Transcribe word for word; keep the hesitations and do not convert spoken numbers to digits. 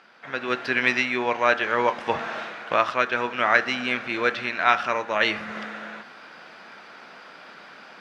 أحمد والترمذي والراجع وقفه، وأخرجه ابن عدي في وجه آخر ضعيف.